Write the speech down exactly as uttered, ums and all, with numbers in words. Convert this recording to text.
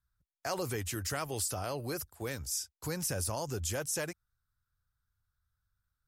Elevate your travel style with Quince. Quince has all the jet-setting